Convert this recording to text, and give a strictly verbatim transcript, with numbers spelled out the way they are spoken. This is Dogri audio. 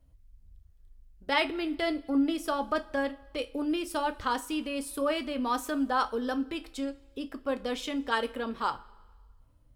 बैडमिंटन उन्नी सौ बत्तर ते उन्नी सौ ठासी दे सोहे दे मौसम दा ओलंपिक च इक प्रदर्शन कार्यक्रम हा।